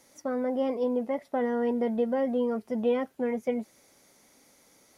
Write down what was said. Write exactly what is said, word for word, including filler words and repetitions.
This was again in effect following the debugging of the Linux Mint synthesizer.